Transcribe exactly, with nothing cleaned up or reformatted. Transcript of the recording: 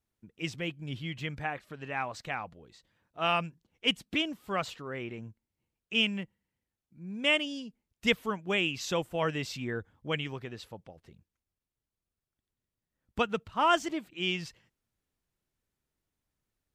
is making a huge impact for the Dallas Cowboys. Um, it's been frustrating in many different ways so far this year when you look at this football team. But the positive is